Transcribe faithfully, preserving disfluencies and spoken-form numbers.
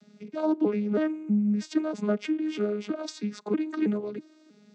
Ja bojíme, vy ste naznačili, že, že asi skôr inklinovali.